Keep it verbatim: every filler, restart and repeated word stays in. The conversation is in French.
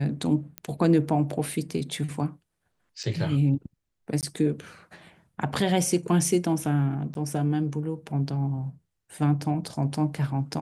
Euh, donc, pourquoi ne pas en profiter, tu vois? C'est clair. Et parce que pff, après rester coincé dans un, dans un même boulot pendant vingt ans, trente ans, quarante ans,